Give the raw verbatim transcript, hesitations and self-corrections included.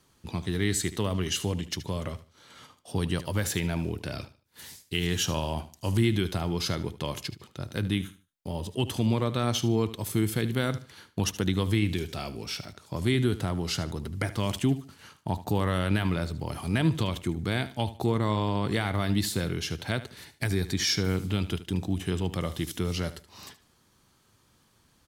egy részét továbbra is fordítsuk arra, hogy a veszély nem múlt el, és a, a védőtávolságot tartsuk. Tehát eddig az otthonmaradás volt a fő fegyver, most pedig a védőtávolság. Ha a védőtávolságot betartjuk, akkor nem lesz baj. Ha nem tartjuk be, akkor a járvány visszaerősödhet, ezért is döntöttünk úgy, hogy az operatív törzset